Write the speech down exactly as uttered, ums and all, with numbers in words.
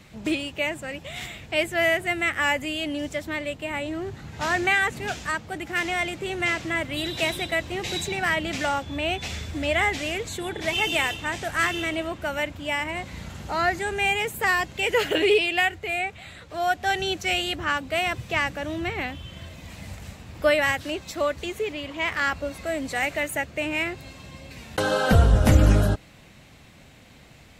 ठीक है, सॉरी। इस वजह से मैं आज ये न्यू चश्मा लेके आई हूँ और मैं आज आपको दिखाने वाली थी मैं अपना रील कैसे करती हूँ। पिछली वाली ब्लॉग में मेरा रील शूट रह गया था तो आज मैंने वो कवर किया है। और जो मेरे साथ के जो रीलर थे वो तो नीचे ही भाग गए। अब क्या करूँ मैं, कोई बात नहीं, छोटी सी रील है, आप उसको एंजॉय कर सकते हैं।